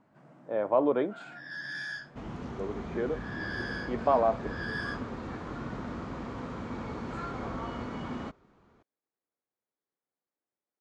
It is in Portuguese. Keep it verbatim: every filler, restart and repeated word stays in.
é, Valorant, jogo de tiro, e Balatro.